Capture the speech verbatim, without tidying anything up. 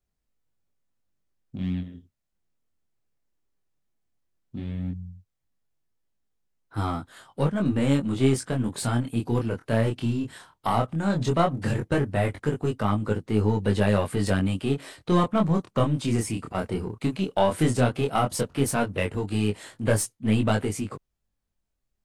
हम्म। हम्म। हाँ। और ना मैं मुझे इसका नुकसान एक और लगता है कि आप ना जब आप घर पर बैठकर कोई काम करते हो बजाय ऑफिस जाने के, तो आप ना बहुत कम चीज़ें सीख पाते हो, क्योंकि ऑफिस जाके आप सबके साथ बैठोगे, दस नई बातें सीखो।